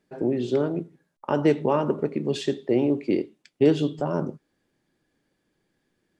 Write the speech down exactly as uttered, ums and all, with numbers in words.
um exame adequado para que você tenha o quê? Resultado.